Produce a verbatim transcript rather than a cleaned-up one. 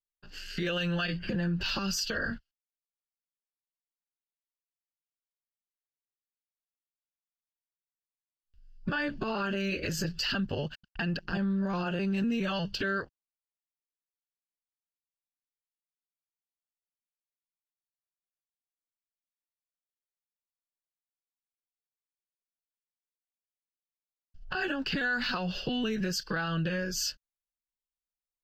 feeling like an imposter. My body is a temple, and I'm rotting in the altar. I don't care how holy this ground is.